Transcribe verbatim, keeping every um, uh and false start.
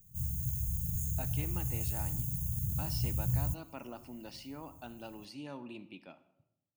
Aquell mateix any va ser becada per la Fundació Andalusia Olímpica.